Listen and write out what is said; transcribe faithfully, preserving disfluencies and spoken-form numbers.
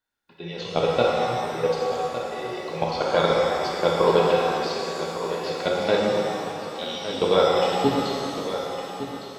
tenía Esparta, y cómo sacar, sacar provecho, sacar provecho, sacar daño y lograr muchos puntos.